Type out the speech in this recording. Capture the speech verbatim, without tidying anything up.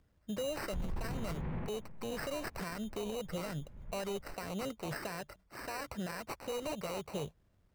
दो सेमीफाइनल, एक तीसरे स्थान के लिए भिड़ंत और एक फाइनल के साथ साठ मैच खेले गए थे।